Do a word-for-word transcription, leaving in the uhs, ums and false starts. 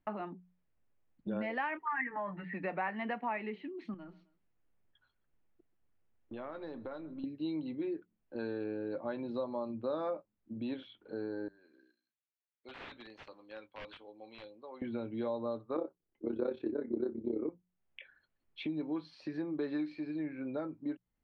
Allah'ım. Yani Neler malum oldu size? Benle de paylaşır mısınız? yani ben bildiğin gibi e, aynı zamanda bir e, özel bir insanım. Yani padişah olmamın yanında. O yüzden rüyalarda özel şeyler görebiliyorum. Şimdi bu sizin beceriksizliğin yüzünden bir